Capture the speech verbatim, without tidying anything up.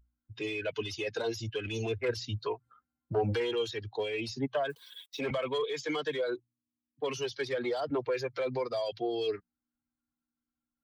de la Policía de Tránsito, el mismo Ejército, bomberos, el C O E distrital. Sin embargo, este material, por su especialidad, no puede ser transbordado por,